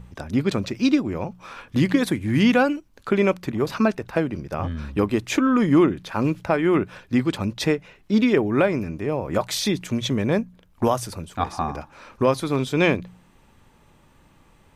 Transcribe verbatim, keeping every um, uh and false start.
리그 전체 일 위고요. 리그에서 유일한 클린업 트리오 삼 할 때 타율입니다. 음. 여기에 출루율, 장타율, 리그 전체 일 위에 올라 있는데요. 역시 중심에는 로하스 선수가 아하. 있습니다. 로하스 선수는